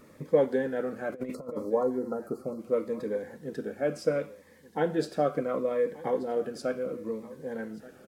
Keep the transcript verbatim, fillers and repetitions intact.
plugged in. I don't have any kind of wired microphone plugged into the into the headset. I'm just talking out loud, out loud inside a room, and I'm